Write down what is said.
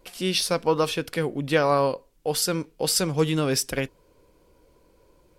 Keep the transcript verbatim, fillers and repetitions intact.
Tiež sa podľa všetkého udialo osem hodinové stretnutie.